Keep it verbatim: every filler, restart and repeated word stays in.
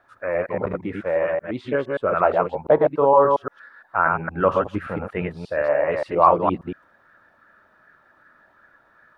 uh, competitive uh, research to analyze our competitors and lots of different things, uh, S E O audit.